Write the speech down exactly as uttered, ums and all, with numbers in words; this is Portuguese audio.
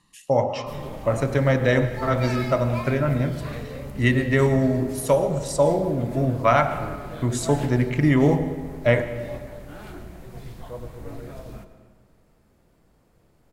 forte. Para você ter uma ideia, uma vez ele estava no treinamento e ele deu só, só o, o vácuo que o soco dele criou. É,